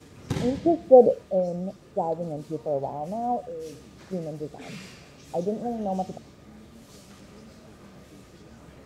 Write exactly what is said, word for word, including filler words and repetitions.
interested in diving into for a while now is human design. I didn't really know much about